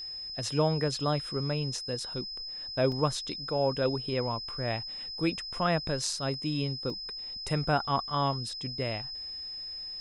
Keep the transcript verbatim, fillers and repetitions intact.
As long as life remains there's hope. Thou rustic God, O hear our prayer. Great Priapus, I thee invoke. Temper our arms to dare.